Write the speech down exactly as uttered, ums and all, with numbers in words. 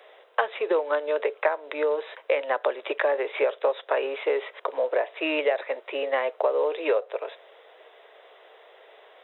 Ha sido un año de cambios en la política de ciertos países como Brasil, Argentina, Ecuador y otros.